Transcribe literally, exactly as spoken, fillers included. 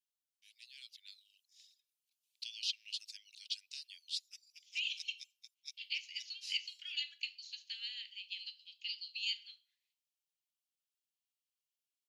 El niño al final, todos nos hacemos de ochenta años. Sí, es, es, un, es un problema que justo estaba leyendo, como que el gobierno